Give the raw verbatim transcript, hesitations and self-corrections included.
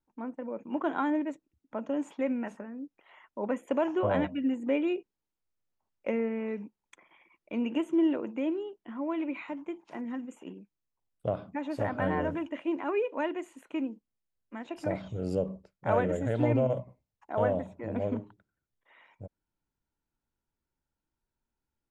منظر بقى. ممكن اه نلبس بنطلون سليم مثلا، وبس برضو انا اه. بالنسبه لي آه ان الجسم اللي قدامي هو اللي بيحدد انا هلبس ايه. صح مش مثلا صح، ابقى انا ايوه. راجل تخين قوي والبس سكيني، ما شكله صح وحش. بالظبط، او ايوه البس أيوة. هي سليم، موضوع. او البس اه، هو كده. موضوع